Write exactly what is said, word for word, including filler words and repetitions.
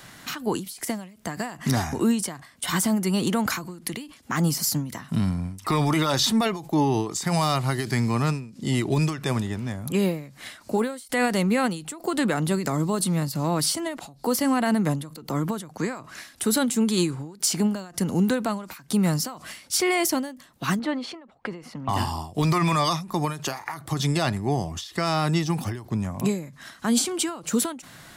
하고 입식생을 했다가 네. 뭐 의자, 좌상 등의 이런 가구들이 많이 있었습니다. 음, 그럼 우리가 신발 벗고 생활하게 된 거는 이 온돌 때문이겠네요. 예, 고려 시대가 되면 이 쫓고들 면적이 넓어지면서 신을 벗고 생활하는 면적도 넓어졌고요. 조선 중기 이후 지금과 같은 온돌방으로 바뀌면서 실내에서는 완전히 신을 벗게 됐습니다. 아, 온돌 문화가 한꺼번에 쫙 퍼진 게 아니고 시간이 좀 걸렸군요. 예, 아니 심지어 조선